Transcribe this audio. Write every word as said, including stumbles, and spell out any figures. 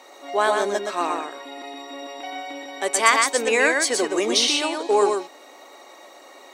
while in the car. Attach the mirror to the windshield or